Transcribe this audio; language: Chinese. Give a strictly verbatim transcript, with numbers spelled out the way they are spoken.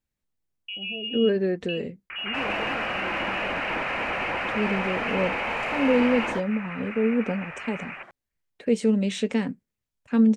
然后用对对对苹果不太可以操作。对对对，我看过一个节目，好像一个日本老太太退休了没事干，他们